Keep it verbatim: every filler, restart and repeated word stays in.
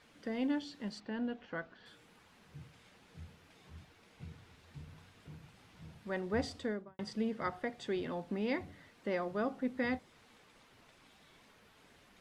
Containers and standard trucks. When West turbines leave our factory in Alkmaar, they are well prepared